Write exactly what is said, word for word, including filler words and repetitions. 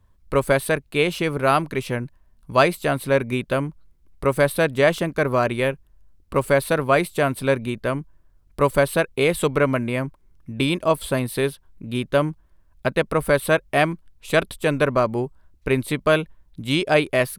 pro K Shiv Ram Krishna, vice chancellor, GITAM, pro Jai Shankar warrior, pro vice chancellor, GITAM, pro A Subramanian, dean of sciences, GITAM ਅਤੇ pro M Sharatchandra ਬਾਬੂ, principal, ਜੀ I S